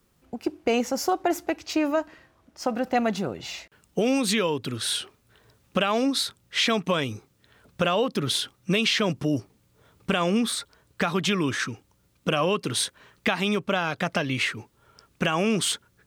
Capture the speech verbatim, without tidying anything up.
o que pensa, a sua perspectiva sobre o tema de hoje. Uns e outros. Para uns, champanhe. Para outros, nem shampoo. Para uns, carro de luxo. Para outros, carrinho para catar lixo. Para uns,